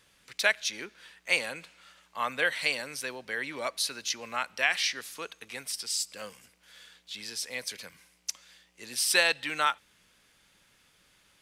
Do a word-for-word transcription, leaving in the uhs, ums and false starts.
protect you, and on their hands they will bear you up, so that you will not dash your foot against a stone." Jesus answered him, "It is said, do not